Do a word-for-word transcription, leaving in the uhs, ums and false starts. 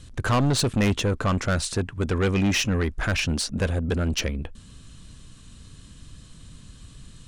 The calmness of nature contrasted with the revolutionary passions that had been unchained.